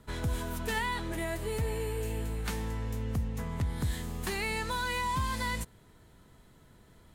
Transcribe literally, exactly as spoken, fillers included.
в темряві.